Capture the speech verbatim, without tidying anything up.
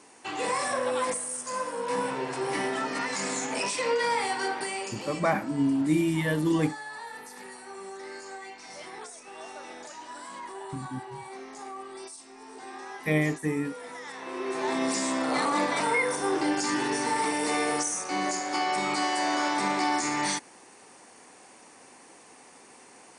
Các bạn đi uh, du lịch ok thì